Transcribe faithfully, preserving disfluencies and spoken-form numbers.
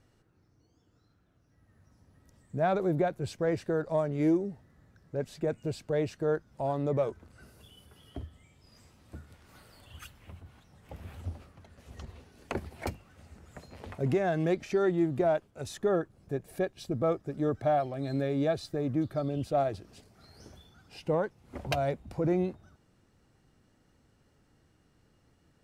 Now that we've got the spray skirt on you, let's get the spray skirt on the boat. Again, make sure you've got a skirt that fits the boat that you're paddling, and they, yes, they do come in sizes. Start by putting